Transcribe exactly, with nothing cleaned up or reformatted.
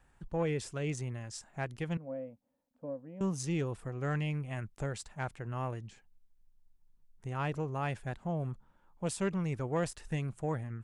Boyish laziness had given way to a real zeal for learning and thirst after knowledge. The idle life at home was certainly the worst thing for him,